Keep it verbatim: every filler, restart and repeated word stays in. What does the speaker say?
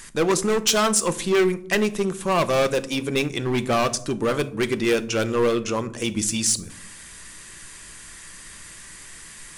There was no chance of hearing anything further that evening in regard to Brevet Brigadier General John A B C Smith.